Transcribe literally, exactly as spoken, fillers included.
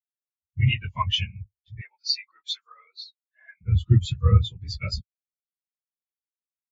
we need the function to be able to see groups of rows, and those groups of rows will be specified.